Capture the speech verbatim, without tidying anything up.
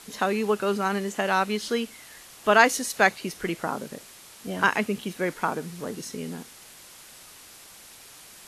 tell you what goes on in his head, obviously, but I suspect he's pretty proud of it. Yeah. I, I think he's very proud of his legacy in that.